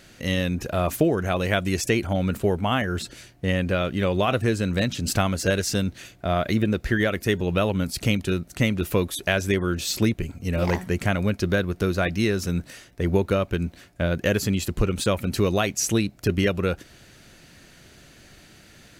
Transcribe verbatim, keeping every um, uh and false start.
and uh, Ford, how they have the estate home in Fort Myers. And, uh, you know, a lot of his inventions, Thomas Edison, uh, even the periodic table of elements came to came to folks as they were sleeping. You know, yeah. they, they kind of went to bed with those ideas, and they woke up, and uh, Edison used to put himself into a light sleep to be able to